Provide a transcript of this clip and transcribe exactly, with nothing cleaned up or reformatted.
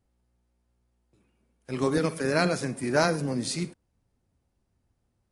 El gobierno federal, las entidades, municipios,